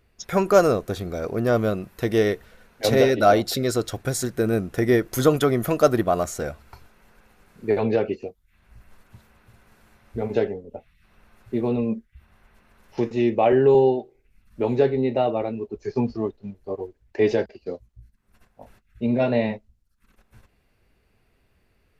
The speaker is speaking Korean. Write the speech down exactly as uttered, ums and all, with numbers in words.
평가는 어떠신가요? 왜냐하면 되게 제 명작이죠. 나이층에서 접했을 때는 되게 부정적인 평가들이 많았어요. 명작이죠. 명작입니다. 이거는 굳이 말로 명작입니다 말하는 것도 죄송스러울 정도로 대작이죠. 어, 인간의